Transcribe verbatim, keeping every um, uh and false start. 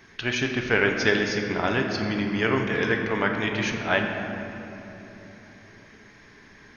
Elektrische differenzielle Signale zur Minimierung der elektromagnetischen Ein-